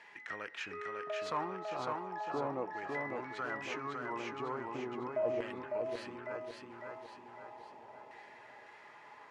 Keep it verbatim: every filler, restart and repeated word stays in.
Collection, collection, songs, songs, grown up, with grown ones up, I am sure you will enjoy hearing again.